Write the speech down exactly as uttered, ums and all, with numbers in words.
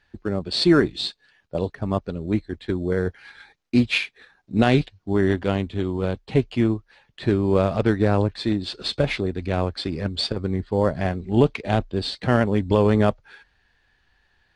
Supernova series. That'll come up in a week or two, where each night we're going to uh, take you to uh, other galaxies, especially the galaxy M seventy-four, and look at this currently blowing up